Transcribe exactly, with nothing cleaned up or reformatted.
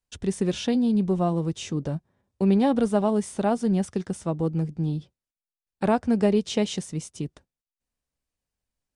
При совершении небывалого чуда у меня образовалось сразу несколько свободных дней. Рак на горе чаще свистит.